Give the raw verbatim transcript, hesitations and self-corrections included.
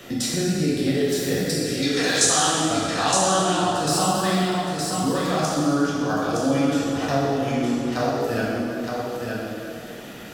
Until you get it fixed. If you assign a dollar amount to something, to something, your customers are going to help you help them